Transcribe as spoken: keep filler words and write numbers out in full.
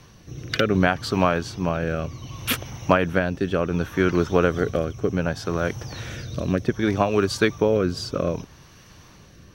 try to maximize my uh, my advantage out in the field with whatever uh, equipment I select. Um, I typically hunt with a stick bow. Is um,